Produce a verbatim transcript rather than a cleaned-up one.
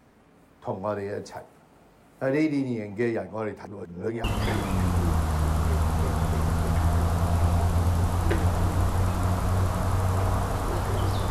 同我哋一齊。喺呢啲年嘅人，我哋睇到旅遊。